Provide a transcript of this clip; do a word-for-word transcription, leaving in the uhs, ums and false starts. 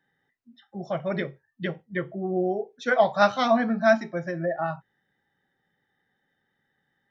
กูขอโทษเดี๋ยวเดี๋ยวเดี๋ยวกูช่วยออกค่าข้าวให้มึงห้าสิบเปอร์เซ็นต์เลยอ่ะ